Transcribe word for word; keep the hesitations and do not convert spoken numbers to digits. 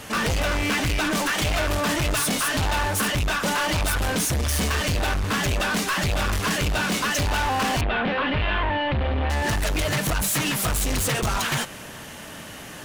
La que viene fácil, fácil se va.